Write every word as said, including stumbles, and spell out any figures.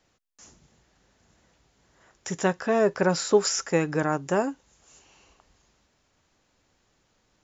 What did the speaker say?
ты такая красовская города